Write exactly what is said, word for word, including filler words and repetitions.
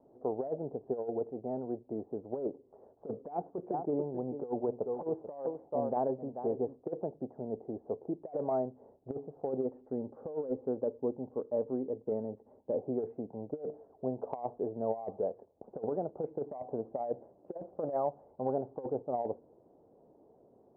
for resin to fill, which again reduces weight. So that's what you're getting when you go with the ProStar, and that is the biggest difference between the two. So keep that in mind. This is for the extreme pro racer that's looking for every advantage that he or she can get when cost is no object. So we're going to push this off to the side just for now, and we're going to focus on all the